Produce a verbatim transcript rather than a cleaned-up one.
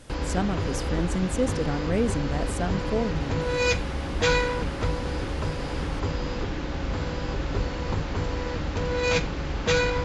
Some of his friends insisted on raising that sum for him.